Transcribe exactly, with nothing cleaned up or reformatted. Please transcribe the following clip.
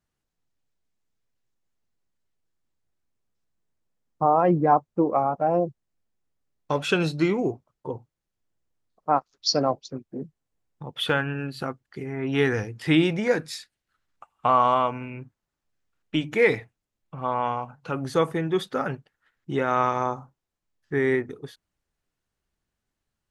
हाँ, याद तो आ रहा है। ऑप्शंस दी हूँ आपको। हाँ, ऑप्शन ऑप्शन पे। ऑप्शंस आपके ये रहे, थ्री इडियट्स, um, पीके, हाँ थग्स ऑफ हिंदुस्तान, या फिर उस